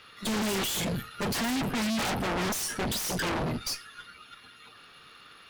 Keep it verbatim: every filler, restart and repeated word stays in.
Duration: the time frame of the risk of disagreement.